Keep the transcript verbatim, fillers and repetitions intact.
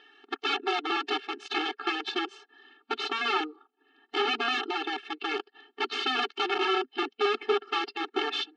But that made no difference to her conscience, which knew, and he might let her forget, that she had given him an incomplete impression.